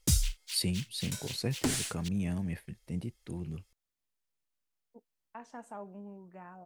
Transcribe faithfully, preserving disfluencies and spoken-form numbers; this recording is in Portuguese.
Sim, sim, com certeza. Caminhão, minha filha, tem de tudo. Achasse algum lugar